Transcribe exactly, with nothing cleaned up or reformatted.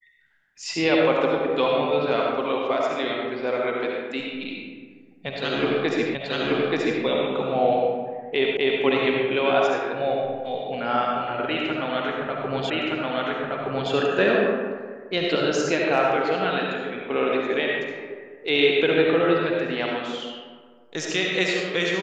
Sí, aparte porque todo el mundo se va por lo fácil y va a empezar a repetir. Entonces yo creo que sí, entonces yo creo que sí podemos como, eh, eh, por ejemplo, hacer como una, una rifa, no una rifa, no como un sorteo, no una rifa, no como un sorteo, y entonces que a cada persona le toque un color diferente. Eh, pero ¿qué colores meteríamos? Es que eso, eso